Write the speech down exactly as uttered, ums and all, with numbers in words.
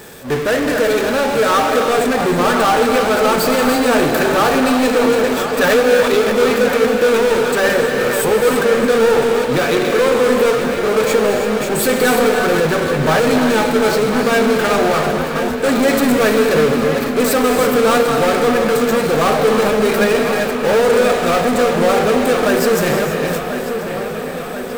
Depend करेगा ना कि आपके पास में डिमांड आ रही है बाजार से या नहीं आ रही। खरीदारी नहीं है तो चाहे वो एक बोरी का क्विंटल हो, चाहे सौ बोरी क्विंटल हो या एक करोड़ बोरी का प्रोडक्शन हो, उससे क्या फर्क पड़ेगा जब बायरिंग में आपके पास एक भी बायर में खड़ा हुआ है। तो ये चीज़ मायने करेगी। इस समय पर फिलहाल गवर्नमेंट इंडस्ट्री दबाव के अंदर हम देख रहे हैं और अभी जो गवर्नमेंट के प्राइसेस हैं